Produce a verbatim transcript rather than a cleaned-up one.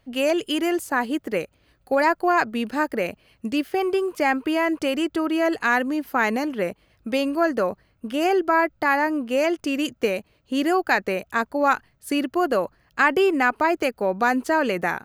ᱜᱮᱞ ᱤᱨᱟᱹᱞ ᱥᱟᱹᱦᱤᱛ ᱨᱮ ᱠᱚᱲᱟ ᱠᱚᱣᱟᱜ ᱵᱤᱵᱷᱟᱜᱽ ᱨᱮ ᱰᱤᱯᱷᱮᱱᱰᱤᱝ ᱪᱟᱢᱯᱤᱭᱚᱱ ᱴᱮᱨᱤᱴᱳᱨᱤᱭᱟᱞ ᱟᱨᱢᱤ ᱯᱷᱟᱭᱱᱟᱞ ᱨᱮ ᱵᱮᱝᱜᱚᱞ ᱫᱚ ᱜᱮᱞ ᱵᱟᱨ ᱴᱟᱲᱟᱝ ᱜᱮᱞ ᱴᱤᱲᱤᱡ ᱛᱮ ᱦᱤᱨᱟᱹᱣ ᱠᱟᱛᱮ ᱟᱠᱚᱣᱟᱜ ᱥᱤᱨᱯᱟᱹ ᱫᱚ ᱟᱹᱰᱤ ᱱᱟᱯᱟᱭ ᱛᱮᱠᱚ ᱵᱟᱧᱪᱟᱣ ᱞᱮᱫᱟ ᱾